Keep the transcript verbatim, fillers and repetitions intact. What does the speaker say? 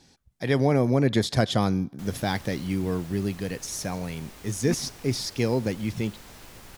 I did want to want to just touch on the fact that you were really good at selling. Is this a skill that you think